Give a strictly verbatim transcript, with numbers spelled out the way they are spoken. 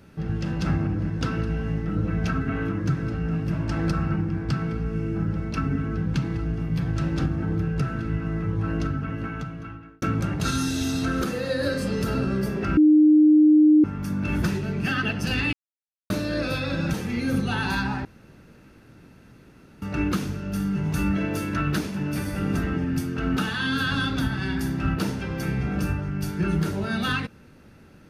It's going like